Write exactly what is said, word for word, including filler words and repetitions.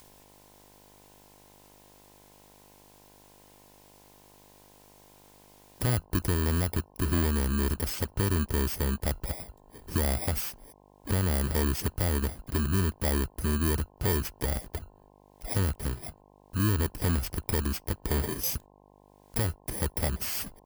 Pappitelle nakutti huoneen nurkassa perinteiseen tapaan. Jaahas, tänään oli se päivä, kun minut alettiin viedä pois täältä. Ajatella, viedät omasta kodista pois. Kaikkea kanssa.